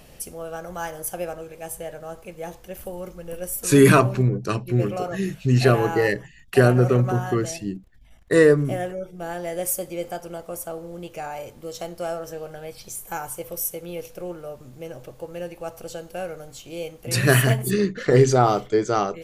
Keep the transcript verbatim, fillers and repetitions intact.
si muovevano mai, non sapevano che le case erano anche di altre forme nel resto del Sì, mondo, appunto, quindi per appunto, loro diciamo era, che, che è era andata un po' normale. così. Ehm, Era normale, adesso è diventata una cosa unica e duecento euro secondo me ci sta. Se fosse mio il trullo, meno- con meno di quattrocento euro non ci entri, nel senso che... Esatto, esatto.